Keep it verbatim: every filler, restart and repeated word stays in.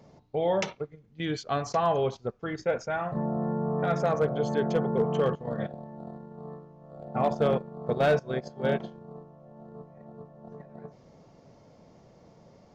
Or we can use Ensemble, which is a preset sound. Kind of sounds like just your typical church organ. Also, the Leslie switch.